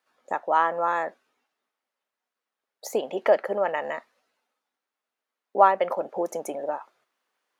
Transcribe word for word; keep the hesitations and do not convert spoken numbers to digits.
จากว่านว่าสิ่งที่เกิดขึ้นวันนั้นน่ะว่านเป็นคนพูดจริงๆหรือเปล่า